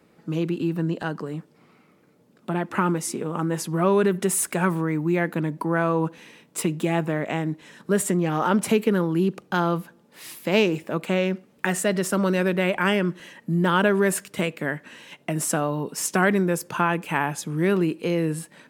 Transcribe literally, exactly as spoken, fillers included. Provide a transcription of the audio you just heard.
maybe even the ugly. But I promise you, on this road of discovery, we are going to grow together. And listen, y'all, I'm taking a leap of faith, okay? I said to someone the other day, I am not a risk taker. And so starting this podcast really is